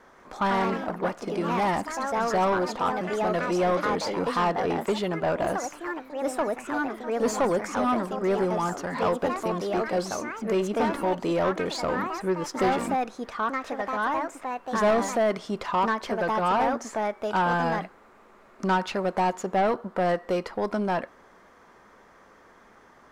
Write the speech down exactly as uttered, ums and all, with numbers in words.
plan of what to do next, Zell was talking to one of the elders who had a vision about us. This Elixion really wants our help, it seems, because they even told the elders so through this vision. Zell said he talked to the gods. Zell said he talked to the gods. Uh, not sure what that's about, but they told him that